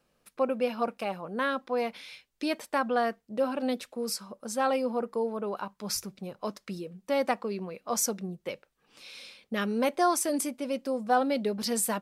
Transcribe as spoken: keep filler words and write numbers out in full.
v podobě horkého nápoje, pět tablet do hrnečku, zaliju horkou vodou a postupně odpijím. To je takový můj osobní tip. Na meteosensitivitu velmi dobře